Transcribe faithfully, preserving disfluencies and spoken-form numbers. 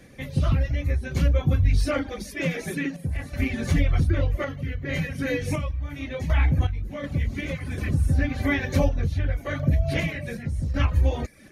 And try the niggas to live with these circumstances. S P's the same, I still working business. Broke money to rock money, working business. Niggas ran and told them should have worked the Kansas. Not full.